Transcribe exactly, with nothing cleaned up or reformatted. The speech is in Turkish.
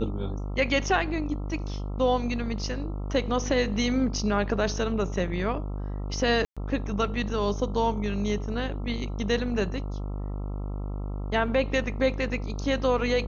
Ya geçen gün gittik doğum günüm için. Tekno sevdiğim için arkadaşlarım da seviyor. İşte kırk yılda bir de olsa doğum günü niyetine bir gidelim dedik. Yani bekledik bekledik ikiye doğru